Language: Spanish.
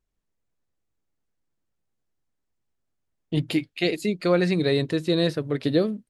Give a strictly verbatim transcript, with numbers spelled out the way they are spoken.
¿Y qué, qué, sí, qué cuáles ingredientes tiene eso? Porque yo